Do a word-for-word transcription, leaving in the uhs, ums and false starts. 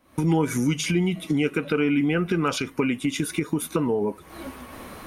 вновь вычленить некоторые элементы наших политических установок.